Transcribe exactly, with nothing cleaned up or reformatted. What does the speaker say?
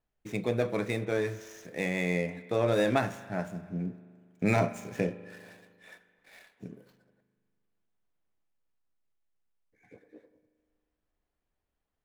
cincuenta por ciento es eh, todo lo demás. Ah, no, sí.